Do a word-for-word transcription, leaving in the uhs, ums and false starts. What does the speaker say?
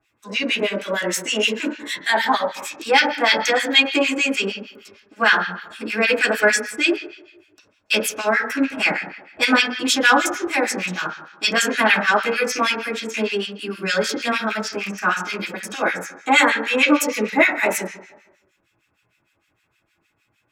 you being able to let her see, that helped. Yep, that does make things easy. Well, you ready for the first C? It's for compare. And like, you should always compare some stuff. It doesn't matter how big or small your purchase may be, you really should know how much things cost in different stores. And be able to compare prices.